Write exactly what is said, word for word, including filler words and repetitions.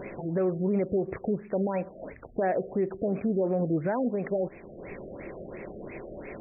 da gasolina pelo percurso também que, que põe tudo ao longo dos anos, em que